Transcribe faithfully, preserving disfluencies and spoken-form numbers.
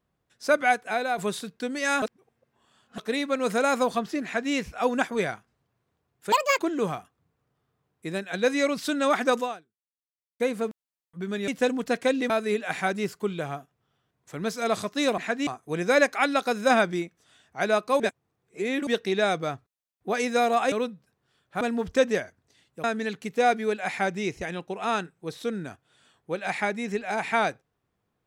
سبعة آلاف وستمائة تقريبا وثلاثة وخمسين حديث أو نحوها كلها. إذن الذي يرد سنة واحدة ضال، كيف بمن يأتي المتكلم هذه الأحاديث كلها؟ فالمسألة خطيرة حديث. ولذلك علق الذهبي على قول بقلابة: وإذا رأيت يرد هم المبتدع من الكتاب والأحاديث، يعني القرآن والسنة والأحاديث الآحاد